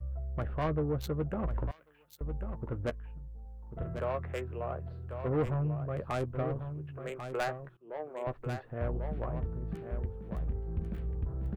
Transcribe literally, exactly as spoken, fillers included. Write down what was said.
My father was of a dark complexion, with a vection, with a dark hazel eyes, overhung by eyebrows which remained black long after his hair was white.